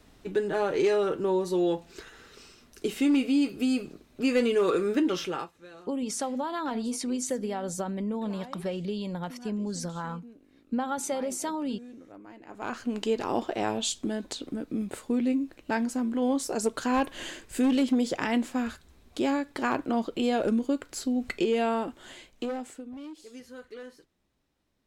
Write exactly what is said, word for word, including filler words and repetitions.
Ich bin da eher nur so, ich fühle mich wie, wie, wie wenn ich nur im Winterschlaf wäre. Uri sawdana gal yiswis ad yarza min nughni qbayliyin ghaf timuzgha. Ma ghasarisa uri. Mein Erwachen geht auch erst mit, mit dem Frühling langsam los. Also gerade fühle ich mich einfach, ja, gerade noch eher im Rückzug, eher, eher für mich. Ja, wie